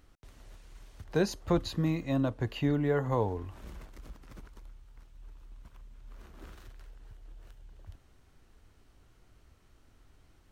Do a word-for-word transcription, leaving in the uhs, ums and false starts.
This puts me in a peculiar hole.